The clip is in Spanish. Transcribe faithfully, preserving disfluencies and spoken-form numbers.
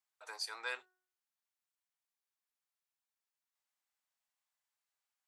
atención de él.